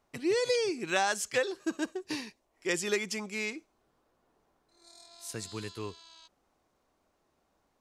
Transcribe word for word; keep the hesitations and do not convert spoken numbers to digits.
Really, rascal? कैसी लगी चिंकी? सच बोले तो